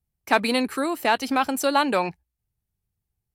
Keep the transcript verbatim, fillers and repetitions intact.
Kabinencrew fertig machen zur Landung.